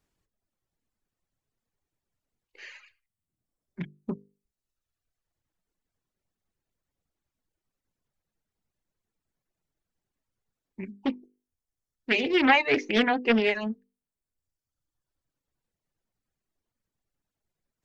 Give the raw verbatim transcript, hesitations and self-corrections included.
Sí, no hay vecinos, qué miedo.